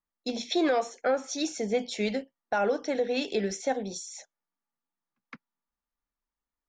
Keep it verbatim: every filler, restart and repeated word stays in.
Il finance ainsi ses études par l'hôtellerie et le service.